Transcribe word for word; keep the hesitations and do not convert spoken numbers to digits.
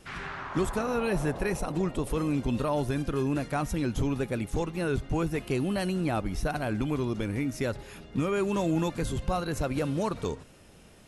Los cadáveres de tres adultos fueron encontrados dentro de una casa en el sur de California después de que una niña avisara al número de emergencias nueve uno uno que sus padres habían muerto.